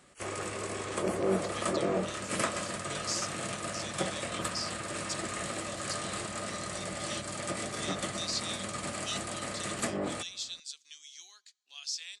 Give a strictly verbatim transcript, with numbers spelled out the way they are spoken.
Populations of New York, Los Angeles.